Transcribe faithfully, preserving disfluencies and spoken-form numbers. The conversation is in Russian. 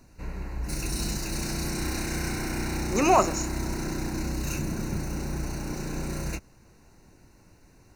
Не можешь.